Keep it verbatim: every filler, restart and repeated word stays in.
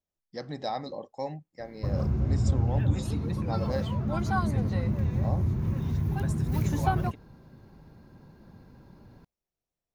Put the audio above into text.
يا ابني ده عامل ارقام يعني. ميسي ورونالدو ميسي ميسي ما عملهاش. 뭘 사왔는데? اه بس 뭐 تفتكر هو عمل 줄산